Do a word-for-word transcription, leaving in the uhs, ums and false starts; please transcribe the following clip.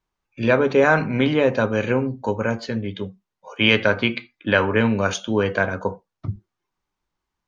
Hilabetean mila eta berrehun kobratzen ditu, horietatik laurehun gastuetarako.